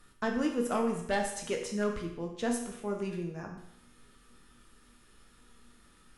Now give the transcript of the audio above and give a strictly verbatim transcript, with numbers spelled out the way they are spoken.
I believe it's always best to get to know people just before leaving them.